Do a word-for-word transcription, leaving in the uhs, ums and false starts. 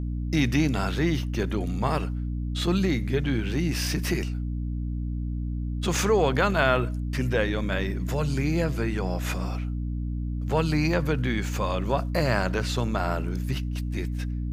I dina rikedomar så ligger du risigt till. Så frågan är till dig och mig, vad lever jag för? Vad lever du för? Vad är det som är viktigt